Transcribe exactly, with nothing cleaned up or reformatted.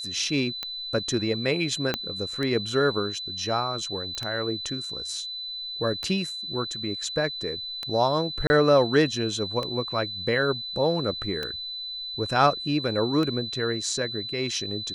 the sheep, but to the amazement of the three observers, the jaws were entirely toothless. Where teeth were to be expected, long parallel ridges of what looked like bare bone appeared, without even a rudimentary segregation into